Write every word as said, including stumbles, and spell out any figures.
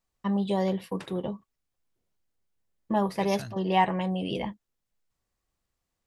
a mi yo del futuro. Me gustaría Interesante. spoilearme mi vida.